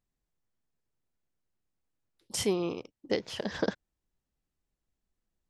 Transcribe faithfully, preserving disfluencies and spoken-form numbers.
Sí, de hecho.